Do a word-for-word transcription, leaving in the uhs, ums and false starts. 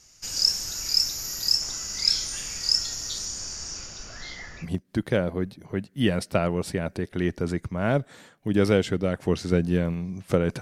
Hittük el, hogy, hogy ilyen Star Wars játék létezik már. Ugye az első Dark Forces egy ilyen felejtett